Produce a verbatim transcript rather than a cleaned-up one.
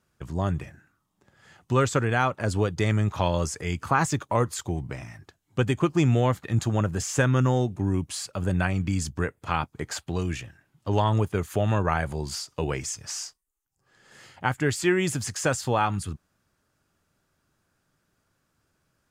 of London. Blur started out as what Damon calls a classic art school band, but they quickly morphed into one of the seminal groups of the nineties Britpop explosion, along with their former rivals, Oasis. After a series of successful albums with